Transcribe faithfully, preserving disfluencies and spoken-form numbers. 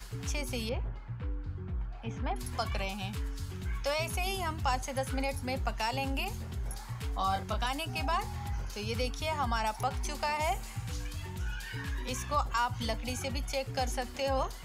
अच्छे से ये इसमें पक रहे हैं। तो ऐसे ही हम पाँच से दस मिनट में पका लेंगे। और पकाने के बाद तो ये देखिए हमारा पक चुका है। इसको आप लकड़ी से भी चेक कर सकते हो।